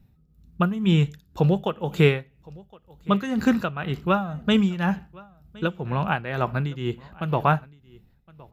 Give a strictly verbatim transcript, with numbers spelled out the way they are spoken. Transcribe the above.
มันไม่มีผมก็กดโอเคผมก็กดโอเคมันก็ยังขึ้นกลับมาอีกว่าไม่มีนะแล้วผมลองอ่านไดอะล็อกนั้นดีๆมันบอกว่า